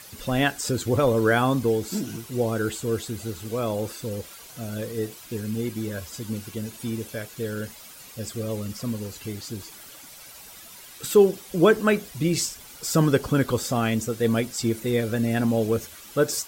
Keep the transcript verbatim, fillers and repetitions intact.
plants as well around those mm-hmm. water sources as well. So uh, it, there may be a significant feed effect there as well in some of those cases. So what might be some of the clinical signs that they might see if they have an animal with, let's